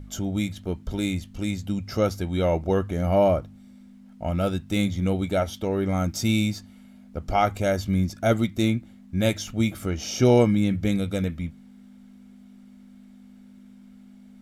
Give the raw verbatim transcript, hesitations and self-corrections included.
two weeks, but please, please do trust that we are working hard on other things. You know, we got storyline teas. The podcast means everything. Next week, for sure, me and Bing are going to be